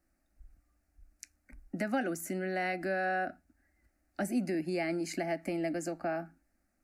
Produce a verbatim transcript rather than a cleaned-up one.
De valószínűleg az időhiány is lehet tényleg az oka